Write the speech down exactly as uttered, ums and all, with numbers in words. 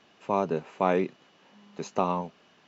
father fired the star